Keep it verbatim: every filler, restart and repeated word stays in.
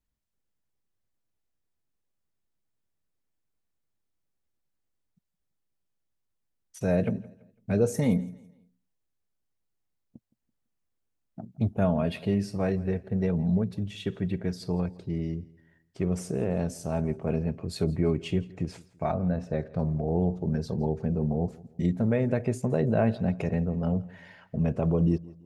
Sério. Mas assim, então, acho que isso vai depender muito de tipo de pessoa que, que você é, sabe? Por exemplo, o seu biotipo que fala, né? Se é ectomorfo, mesomorfo, endomorfo. E também da questão da idade, né? Querendo ou não, o metabolismo